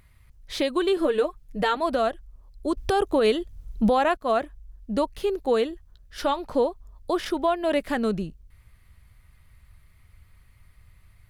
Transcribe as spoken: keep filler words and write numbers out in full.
সেগুলি হল দামোদর, উত্তর কোয়েল, বরাকর, দক্ষিণ কোয়েল, শঙ্খ ও সুবর্ণরেখা নদী।